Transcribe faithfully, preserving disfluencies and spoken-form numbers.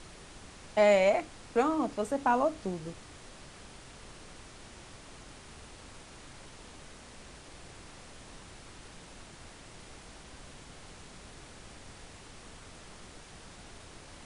É, pronto, você falou tudo.